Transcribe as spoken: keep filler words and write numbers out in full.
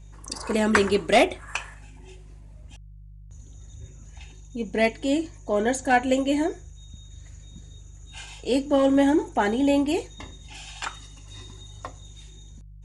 इसके लिए हम लेंगे ब्रेड। ये ब्रेड के कॉर्नर्स काट लेंगे हम। एक बाउल में हम पानी लेंगे।